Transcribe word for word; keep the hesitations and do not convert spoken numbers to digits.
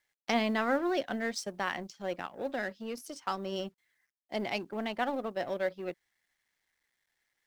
And I never really understood that until I got older. He used to tell me, and I, when I got a little bit older, he would